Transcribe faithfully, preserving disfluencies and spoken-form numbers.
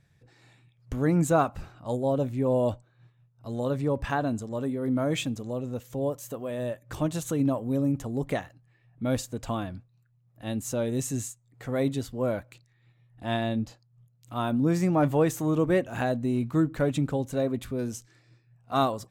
brings up a lot of your a lot of your patterns, a lot of your emotions, a lot of the thoughts that we're consciously not willing to look at most of the time. And so this is courageous work. And I'm losing my voice a little bit. I had the group coaching call today, which was, uh, it was